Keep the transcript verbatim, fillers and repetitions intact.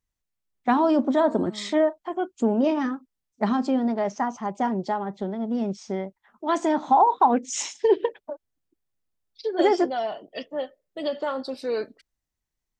然后又不知道怎么嗯，吃。他说煮面啊，然后就用那个沙茶酱，你知道吗？煮那个面吃，哇塞，好好吃！是的，我就是的，而且那个酱就是